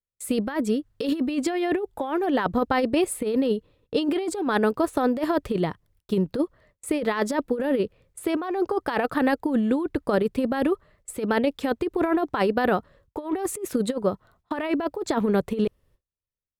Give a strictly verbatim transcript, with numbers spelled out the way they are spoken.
ଶିବାଜୀ ଏହି ବିଜୟରୁ କଣ ଲାଭ ପାଇବେ ସେ ନେଇ ଇଂରେଜମାନଙ୍କ ସନ୍ଦେହ ଥିଲା, କିନ୍ତୁ ସେ ରାଜାପୁରରେ ସେମାନଙ୍କ କାରଖାନାକୁ ଲୁଟ କରିଥିବାରୁ ସେମାନେ କ୍ଷତିପୂରଣ ପାଇବାର କୌଣସି ସୁଯୋଗ ହରାଇବାକୁ ଚାହୁଁନଥିଲେ।